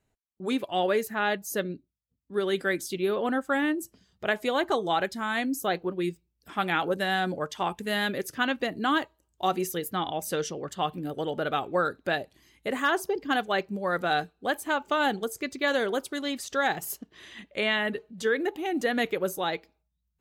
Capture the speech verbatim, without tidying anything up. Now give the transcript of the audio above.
we've always had some really great studio owner friends, but I feel like a lot of times, like when we've hung out with them or talked to them, it's kind of been not, obviously it's not all social. We're talking a little bit about work, but it has been kind of like more of a, let's have fun. Let's get together. Let's relieve stress. And during the pandemic, it was like,